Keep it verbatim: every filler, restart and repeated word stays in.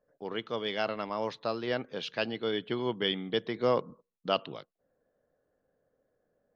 urriko bigarren hamabostaldian eskainiko ditugu behin betiko datuak.